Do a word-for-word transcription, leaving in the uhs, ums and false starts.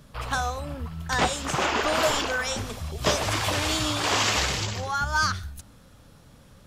Cone, ice, flavoring, whipped cream. Voila!